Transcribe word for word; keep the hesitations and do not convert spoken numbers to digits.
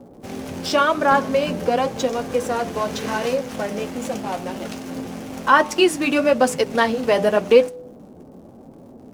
शाम रात में गरज चमक के साथ बौछारें पड़ने की संभावना है। आज की इस वीडियो में बस इतना ही। Weather update